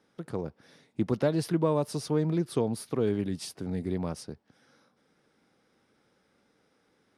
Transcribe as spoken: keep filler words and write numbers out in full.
зеркало и пытались любоваться своим лицом, строя величественные гримасы.